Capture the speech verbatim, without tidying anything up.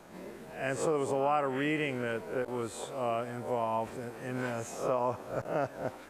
And so there was a lot of reading that, that was uh, involved in, in this. So